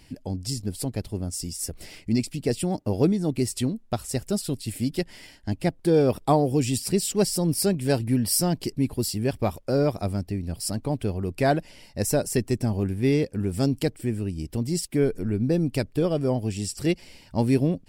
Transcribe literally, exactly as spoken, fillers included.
en dix-neuf cent quatre-vingt-six. Une explication remise en question par certains scientifiques. Un capteur a enregistré soixante-cinq virgule cinq microsieverts par heure à vingt et une heures cinquante heure locale. Et ça, c'était un relevé le vingt-quatre février. Tandis que le même capteur avait enregistré environ